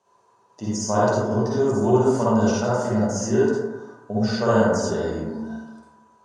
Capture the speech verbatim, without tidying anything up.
Die zweite Route wurde von der Stadt finanziert, um Steuern zu erheben.